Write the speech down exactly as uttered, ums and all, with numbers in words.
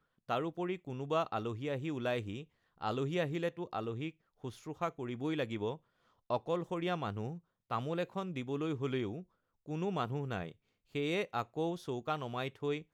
তাৰোপৰি কোনোবা আলহী আহি ওলায়হি আলহী আহিলেতো আলহীক শুশ্ৰূষা কৰিবই লাগিব অকলশৰীয়া মানুহ তামোল এখন দিবলৈ হ'লেও কোনো মানুহ নাই সেয়ে আকৌ চৌকা নমাই থৈ